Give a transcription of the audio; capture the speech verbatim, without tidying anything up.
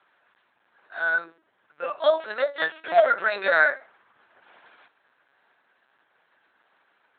um, the ultimate destroyer bringer.